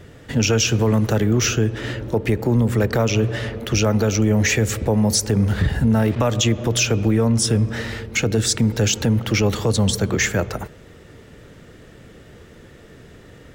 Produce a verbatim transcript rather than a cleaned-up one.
rzeszy wolontariuszy, opiekunów, lekarzy, którzy angażują się w pomoc tym najbardziej potrzebującym, przede wszystkim też tym, którzy odchodzą z tego świata.